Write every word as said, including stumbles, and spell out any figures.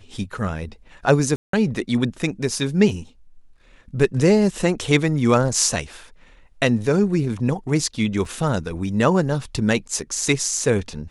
he cried. "I was afraid that you would think this of me. But there, thank heaven, you are safe. And though we have not rescued your father, we know enough to make success certain."